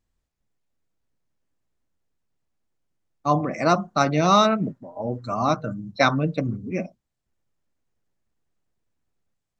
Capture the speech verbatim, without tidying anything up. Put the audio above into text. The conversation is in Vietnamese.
Ông rẻ lắm, tao nhớ một bộ cỡ từ trăm đến trăm rưỡi à.